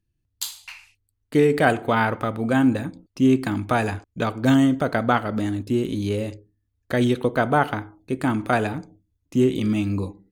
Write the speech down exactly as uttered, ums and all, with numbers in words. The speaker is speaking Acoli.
Ker kal kwaro pa Buganda tye Kampala dok gangi pa Kabaka bene tye iye. Kayiko Kabaka ki Kampala tye i Mengo.